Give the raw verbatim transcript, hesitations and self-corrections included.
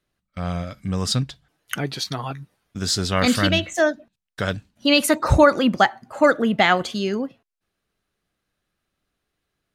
uh, Millicent? I just nod. This is our and friend. He makes a, Go ahead. He makes a courtly, ble- courtly bow to you.